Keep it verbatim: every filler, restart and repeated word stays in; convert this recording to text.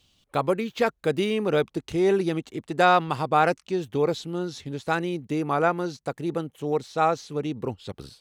کبڈی چھےٚ اکھ قدیم رٲبطہٕ کھیل ییٚمِچ ابتدا مہابھارت کِس دورس منٛز ہندوستانی دیمالا منٛز تقریباً ژور ساس ؤری برونٛہہ سپٕز۔